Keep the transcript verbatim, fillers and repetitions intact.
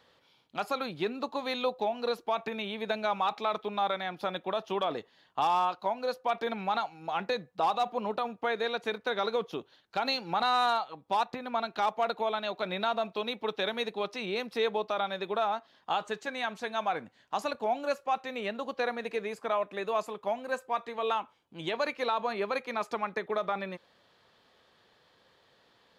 అసలు ఎందుకు వీళ్ళు కాంగ్రెస్ పార్టీని ఈ విధంగా మాట్లాడుతున్నారనే అంశాన్ని కూడా చూడాలి. ఆ కాంగ్రెస్ పార్టీని మన అంటే దాదాపు నూట ముప్పై ఐదేళ్ల చరిత్ర కలగవచ్చు, కానీ మన పార్టీని మనం కాపాడుకోవాలనే ఒక నినాదంతో ఇప్పుడు తెర మీదకి వచ్చి ఏం చేయబోతారనేది కూడా ఆ చర్చనీయాంశంగా మారింది. అసలు కాంగ్రెస్ పార్టీని ఎందుకు తెర మీదకి తీసుకురావట్లేదు, అసలు కాంగ్రెస్ పార్టీ వల్ల ఎవరికి లాభం ఎవరికి నష్టం అంటే కూడా దానిని